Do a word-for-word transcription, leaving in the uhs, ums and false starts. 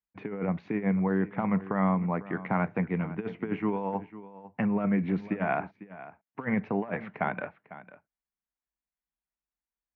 to it. I'm seeing where you're coming from. Like you're kind of thinking of this visual, and let me just, yeah, bring it to life, kind of, kind of.